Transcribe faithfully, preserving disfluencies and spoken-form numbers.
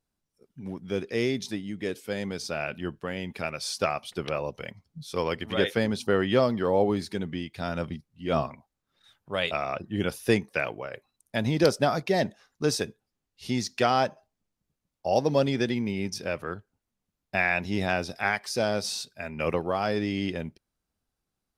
the age that you get famous at, your brain kind of stops developing. So like if you right. get famous very young, you're always going to be kind of young. Right. Uh, you're going to think that way. And he does. Now, again, listen, he's got all the money that he needs ever. And he has access and notoriety and